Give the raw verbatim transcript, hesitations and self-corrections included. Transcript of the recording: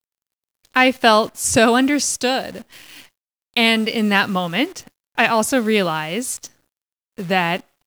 I felt so understood. And in that moment, I also realized that